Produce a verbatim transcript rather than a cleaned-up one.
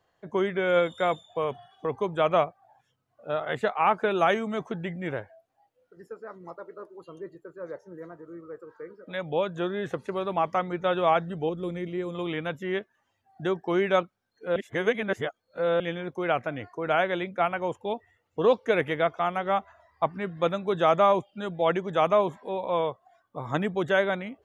Covid का प्रकोप ज़्यादा ऐसे आँख लाइव में खुद दिख नहीं रहा है। तो जिस तरह से आप माता पिता को समझे, जिस तरह से वैक्सीन लेना जरूरी है, ऐसा कहेंगे सर? नहीं, बहुत जरूरी। सबसे पहले तो माता पिता जो आज भी बहुत लोग नहीं लिए, उन लोग लेना चाहिए। जो कोविड लेने से कोविड आता नहीं, कोविड आएगा लेकिन कहाँ ना का उसको रोक के रखेगा, कहाँ ना का अपने बदन को ज़्यादा, उसने बॉडी को ज़्यादा उसको हानि पहुँचाएगा नहीं।